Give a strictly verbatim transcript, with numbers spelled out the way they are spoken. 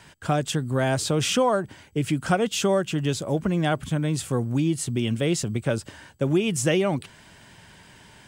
cut your grass so short. If you cut it short, you're just opening the opportunities for weeds to be invasive, because the weeds, they don't